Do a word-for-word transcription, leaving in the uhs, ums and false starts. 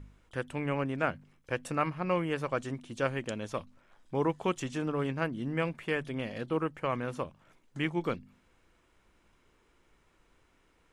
대통령은 이날 베트남 하노이에서 가진 기자회견에서 모로코 지진으로 인한 인명피해 등에 애도를 표하면서 미국은